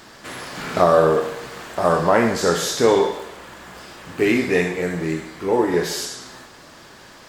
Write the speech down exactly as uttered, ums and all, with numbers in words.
our, our minds are still bathing in the glorious